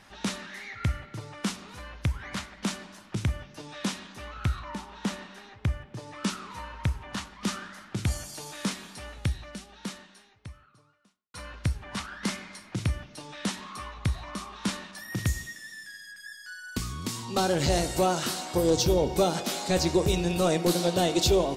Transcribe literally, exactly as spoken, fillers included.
말을 해봐, 보여줘봐. 가지고 있는 너의 모든 걸 나에게 줘.